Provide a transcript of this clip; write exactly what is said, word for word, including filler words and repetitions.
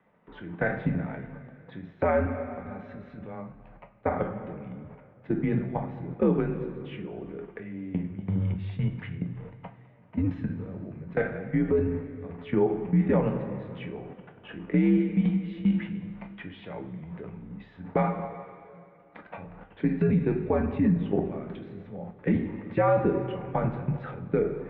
水带进来，所以三把它测试到大于等于这边的话是二分之九的 A B C 平，因此呢，我们再来约分啊，九约掉呢这里是九，所以 A B C 平就小于等于十八。好，所以这里的关键说法就是说，哎，加的转换成乘的。